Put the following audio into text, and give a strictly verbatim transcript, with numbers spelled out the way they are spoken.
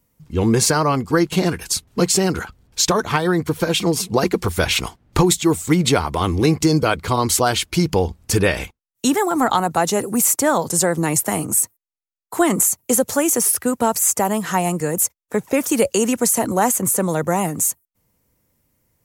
you'll miss out on great candidates like Sandra. Start hiring professionals like a professional. Post your free job on linkedin dot com slash people today. Even when we're on a budget, we still deserve nice things. Quince is a place to scoop up stunning high-end goods for fifty to eighty percent less than similar brands.